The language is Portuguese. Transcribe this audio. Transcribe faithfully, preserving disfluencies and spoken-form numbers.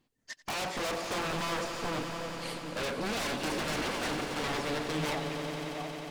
Ah, próximo, nosso. É, não, porque você vai ter que fazer uma